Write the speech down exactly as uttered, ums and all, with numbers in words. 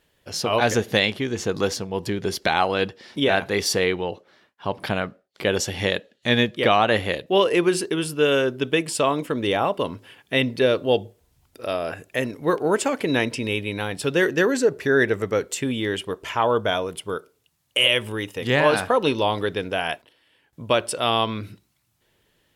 So okay. as a thank you, they said, listen, we'll do this ballad yeah. that they say will help kind of get us a hit. And it yeah. got a hit. Well, it was it was the the big song from the album. And uh, well, uh, and we're we're talking nineteen eighty-nine. So there there was a period of about two years where power ballads were everything. Yeah. Well, it's probably longer than that. But um